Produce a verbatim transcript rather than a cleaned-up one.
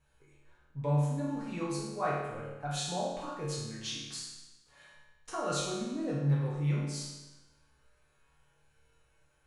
Both Nimbleheels and Whitefoot have small pockets in their cheeks. Tell us where you live, Nimbleheels.